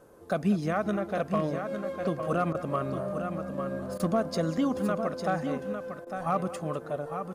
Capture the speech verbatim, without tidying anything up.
कभी याद न कर पाऊं तो बुरा मत मानना, बुरा मत मानना। सुबह जल्दी उठना पड़ता है ख्वाब छोड़कर।